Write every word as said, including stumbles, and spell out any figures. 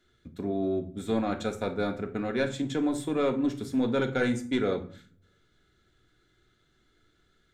într-o zonă aceasta de antreprenoriat și în ce măsură, nu știu, sunt modele care inspiră